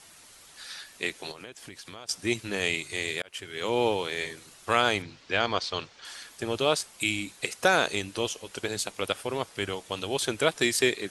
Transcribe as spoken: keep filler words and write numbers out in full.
eh, como Netflix, más Disney, eh, H B O, eh, Prime de Amazon. Tengo todas y está en dos o tres de esas plataformas, pero cuando vos entras te dice